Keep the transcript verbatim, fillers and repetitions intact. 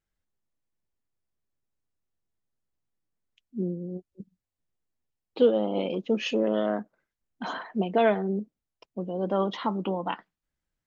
嗯，对，就是啊每个人我觉得都差不多吧。